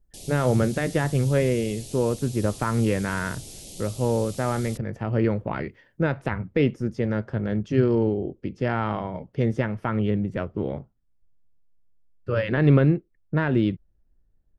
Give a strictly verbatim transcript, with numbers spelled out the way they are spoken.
那我们在家庭会说自己的方言啊，然后在外面可能才会用华语。那长辈之间呢，可能就比较偏向方言比较多。对，那你们那里